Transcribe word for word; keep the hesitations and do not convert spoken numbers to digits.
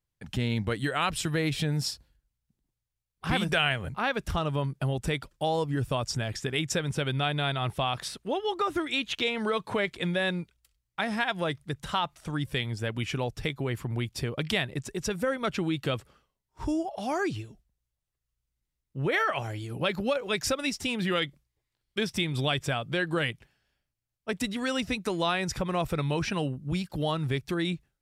game, but your observations, I have, a, I have a ton of them, and we'll take all of your thoughts next at eight seven seven, nine nine on Fox. Well, we'll go through each game real quick, and then I have like the top three things that we should all take away from week two. Again, it's it's a very much a week of who are you? Where are you? Like what? Like some of these teams, you're like, this team's lights out. They're great. Like, did you really think the Lions coming off an emotional week one victory